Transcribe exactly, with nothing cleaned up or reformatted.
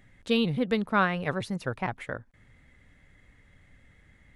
Jane had been crying ever since her capture.